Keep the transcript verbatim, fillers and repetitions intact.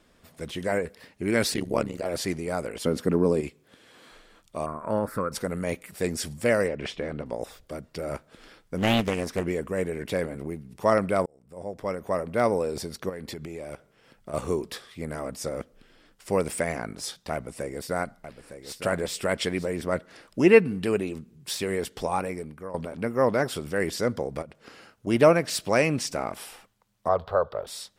That you got to, if you're going to see one, you got to see the other. So it's going to really, uh, also it's going to make things very understandable. But uh, the main thing is going to be a great entertainment. We Quantum Devil. The whole point of Quantum Devil is it's going to be a, a hoot. You know, it's a for the fans type of thing. It's not type of thing. It's trying to stretch anybody's mind. We didn't do any serious plotting, and Girl Next. Girl Next was very simple, but we don't explain stuff on purpose.